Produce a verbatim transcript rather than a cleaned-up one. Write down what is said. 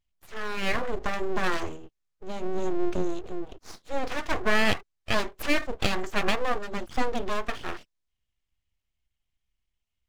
เช้าหรือตอนบ่ายเย็นเย็นดีอืมคือถ้าเกิดว่าเอ่อถ้าคุณแอมสามารถลงในบนเครื่องบินได้ปะคะ